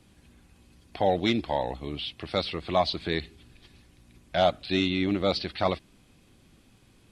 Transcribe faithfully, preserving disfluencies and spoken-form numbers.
Paul Wienpaul, who's professor of philosophy at the University of California.